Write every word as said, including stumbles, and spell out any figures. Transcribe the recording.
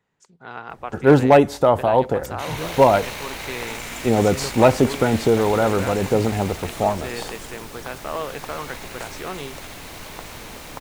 Uh, There's light stuff out there, but you know that's less expensive or whatever, but it doesn't have the performance.